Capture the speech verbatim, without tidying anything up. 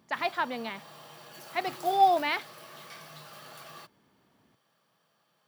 จะให้ทำยังไงให้ไปกู้ไหม